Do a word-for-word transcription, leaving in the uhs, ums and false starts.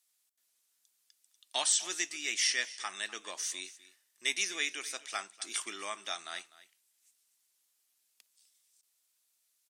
Os fyddi di eisiau paned o goffi, neu di ddweud wrth y plant i chwilo amdanau.